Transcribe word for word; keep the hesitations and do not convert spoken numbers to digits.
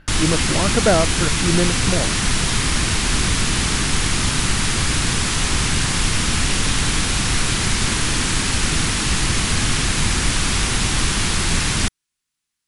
You must walk about for a few minutes more.